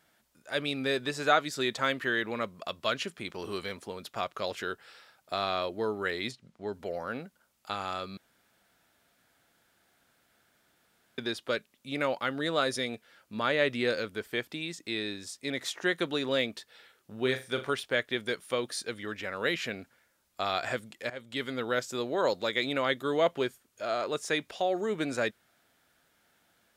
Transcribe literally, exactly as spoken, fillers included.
I mean, the, this is obviously a time period when a, a bunch of people who have influenced pop culture uh, were raised, were born. Um, this, but, you know, I'm realizing my idea of the fifties is inextricably linked with the perspective that folks of your generation uh, have have given the rest of the world. Like, you know, I grew up with, uh, let's say, Paul Rubens' idea.